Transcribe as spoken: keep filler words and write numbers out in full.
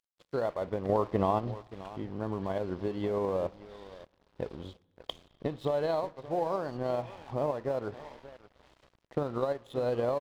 strap I've been working on. If you remember my other video, uh, it was inside out before, and uh, well, I got her turned right side out.